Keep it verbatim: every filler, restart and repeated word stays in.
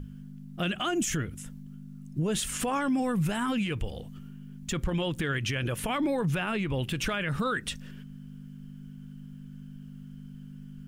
An untruth was far more valuable to promote their agenda, far more valuable to try to hurt